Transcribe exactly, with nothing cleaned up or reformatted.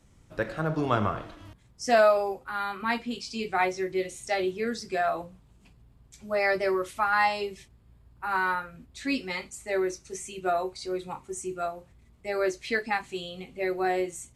That kind of blew my mind. So um, my PhD advisor did a study years ago where there were five um, treatments. There was placebo, because you always want placebo. There was pure caffeine. There was